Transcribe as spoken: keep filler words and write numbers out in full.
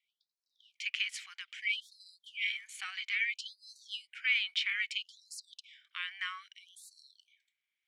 Tickets for the Pre-Ukraine Solidarity with Ukraine charity concert are now on sale.